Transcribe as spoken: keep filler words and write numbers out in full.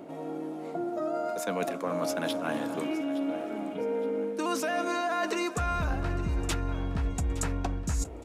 Você vai tripar numa cena estranha, tu. Tu sempre vai tripar.